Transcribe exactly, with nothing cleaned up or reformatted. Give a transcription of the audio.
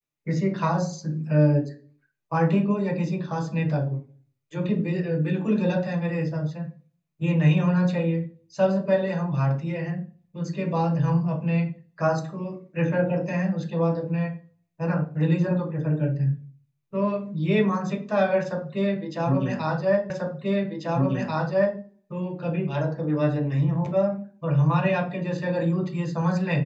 किसी खास अ, पार्टी को या किसी खास नेता को, जो कि बिल, बिल्कुल गलत है मेरे हिसाब से। ये नहीं होना चाहिए। सबसे पहले हम भारतीय हैं, उसके बाद हम अपने कास्ट को प्रेफर करते हैं, उसके बाद अपने, है ना, रिलीजन को प्रेफर करते हैं। तो ये मानसिकता अगर सबके विचारों में जी आ जाए सबके विचारों में जी आ जाए तो कभी भारत का विभाजन नहीं होगा। और हमारे आपके जैसे अगर यूथ ये समझ लें